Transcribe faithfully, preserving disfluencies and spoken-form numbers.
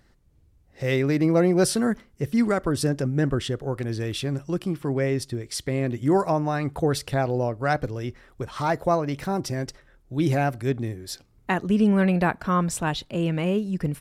Hey, Leading Learning listener, if you represent a membership organization looking for ways to expand your online course catalog rapidly with high-quality content, we have good news. At leading learning dot com slash A M A, you can